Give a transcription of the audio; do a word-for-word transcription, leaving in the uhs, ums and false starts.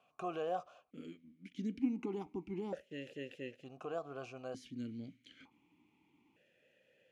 colère, euh, qui n'est plus une colère populaire, qui est, qui est, qui est une colère de la jeunesse finalement.